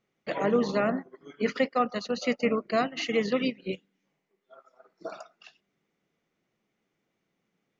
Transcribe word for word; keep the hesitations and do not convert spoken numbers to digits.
à Lausanne et fréquente la société locale chez les Olivier.